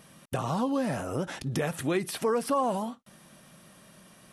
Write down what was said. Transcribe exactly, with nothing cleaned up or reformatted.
Ah, well, death waits for us all.